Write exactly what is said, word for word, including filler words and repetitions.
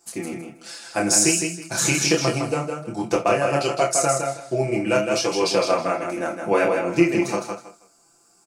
זקנים. הנשיא, אחיו של מהינדה, גוטבאיה רג'פקסה, הוא נמלט בשבוע שעבר מהמדינה. הוא היה במדים, נמחק